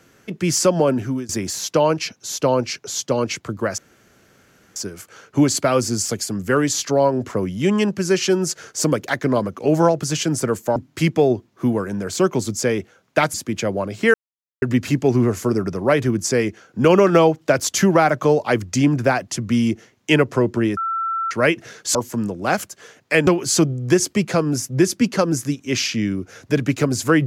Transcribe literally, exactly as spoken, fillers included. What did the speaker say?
be someone who is a staunch, staunch, staunch progressive, who espouses like some very strong pro-union positions, some like economic overhaul positions that are far. People who are in their circles would say, that's the speech I want to hear. There'd be people who are further to the right who would say, no, no, no, that's too radical. I've deemed that to be inappropriate, right? So from the left. And so, so this becomes this becomes the issue that it becomes very